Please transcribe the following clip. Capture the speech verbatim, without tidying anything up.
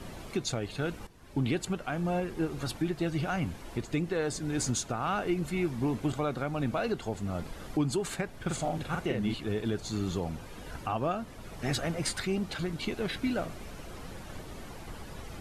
gezeigt hat. Und jetzt mit einmal, äh, was bildet der sich ein? Jetzt denkt er, er ist, ist ein Star irgendwie, bloß weil er dreimal den Ball getroffen hat. Und so fett performt hat er nicht äh, letzte Saison. Aber er ist ein extrem talentierter Spieler.